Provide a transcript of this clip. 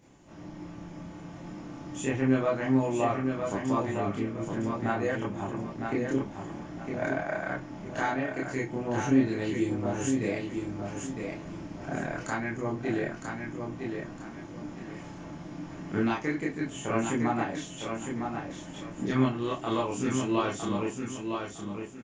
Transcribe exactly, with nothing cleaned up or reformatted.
শেখ ইবনে বাজ রাহিমাহুল্লাহ ফতোয়া দিলেন কি ফতোয়া না দেওয়াটা ভালো, কিন্তু কানের ক্ষেত্রে কোনো অসুবিধা নেই যে মানুষ দেয়, কানের ড্রপ দিলে কানের ড্রপ দিলে নাকের ক্ষেত্রে সরাসরি মানা এসেছে, যেমন আল্লাহ রাসূল সাল্লাল্লাহু আলাইহি ওয়াসাল্লাম